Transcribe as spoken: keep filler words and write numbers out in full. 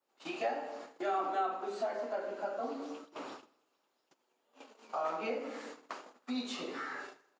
ठीक है, या मैं आपको इस साइड से कर दिखाता हूं, आगे पीछे